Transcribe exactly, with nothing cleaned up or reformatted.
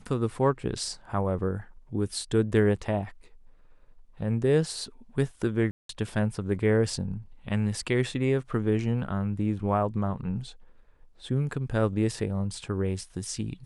of the fortress, however, withstood their attack, and this, with the vigorous defense of the garrison and the scarcity of provision on these wild mountains, soon compelled the assailants to raise the siege.